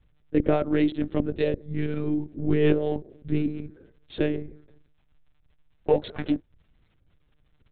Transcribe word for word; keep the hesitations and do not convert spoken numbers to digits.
that God raised him from the dead, you will be saved. Folks, I can